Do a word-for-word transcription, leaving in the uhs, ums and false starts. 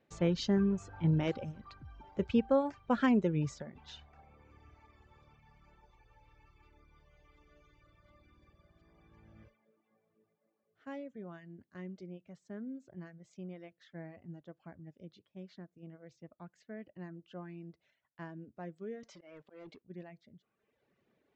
Conversations in MedAid, the people behind the research. Hi everyone, I'm Danica Sims and I'm a senior lecturer in the Department of Education at the University of Oxford, and I'm joined um, by Vuyo today. Vuyo, would you like to introduce?